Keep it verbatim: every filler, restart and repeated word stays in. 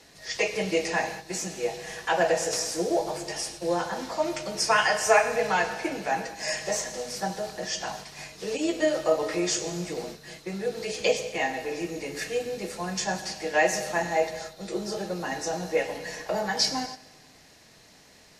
Steckt im Detail, wissen wir. Aber dass es so auf das Ohr ankommt, und zwar als, sagen wir mal, Pinnwand, das hat uns dann doch erstaunt. Liebe Europäische Union, wir mögen dich echt gerne. Wir lieben den Frieden, die Freundschaft, die Reisefreiheit und unsere gemeinsame Währung. Aber manchmal